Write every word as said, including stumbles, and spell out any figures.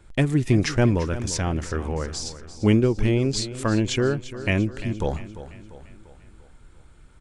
Everything trembled at the sound of her voice: window panes, furniture, and people.